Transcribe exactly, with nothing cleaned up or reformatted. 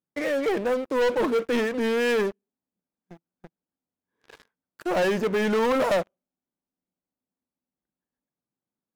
ยังเห็นนั่งตัวปกติดีใครจะไปรู้ล่ะ